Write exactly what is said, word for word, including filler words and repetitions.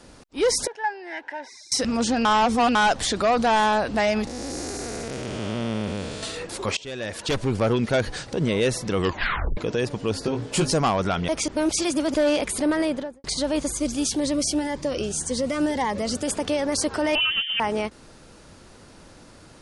Jest to dla mnie jakaś może nawona przygoda, daje mi... W kościele, w ciepłych warunkach to nie jest drogo, to jest po prostu ciutce mało dla mnie. Jak się byłem przyjechać do tej ekstremalnej drodze krzyżowej, to stwierdziliśmy, że musimy na to iść, że damy radę, że to jest takie nasze kolejne pytanie.